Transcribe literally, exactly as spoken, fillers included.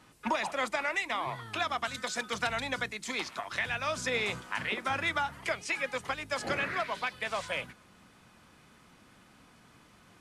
¡Vuestros Danonino! Clava palitos en tus Danonino Petit Suisse, congélalos y... ¡arriba, arriba! ¡Consigue tus palitos con el nuevo pack de doce!